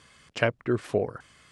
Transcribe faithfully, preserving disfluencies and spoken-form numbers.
Chapter four.